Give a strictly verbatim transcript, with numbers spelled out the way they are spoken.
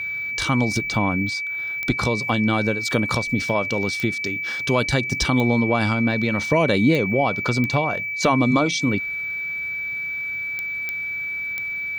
tunnels at times because I know that it's going to cost me five dollars fifty. Do I take the tunnel on the way home maybe on a Friday? Yeah. Why? Because I'm tired. So I'm emotionally